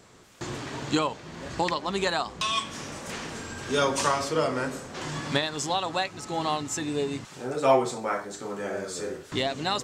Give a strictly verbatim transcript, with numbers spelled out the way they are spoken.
Yo, hold up, let me get out. Yo, Cross, what up, man? Man, there's a lot of whackness going on in the city lately. Man, there's always some whackness going down in the city. Yeah, but now it's